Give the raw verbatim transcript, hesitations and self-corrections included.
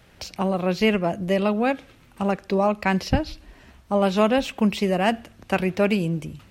a la reserva Delaware, a l'actual Kansas, aleshores considerat territori indi.